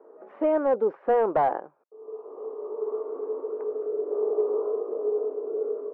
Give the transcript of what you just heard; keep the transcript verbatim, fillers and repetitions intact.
Cena do samba.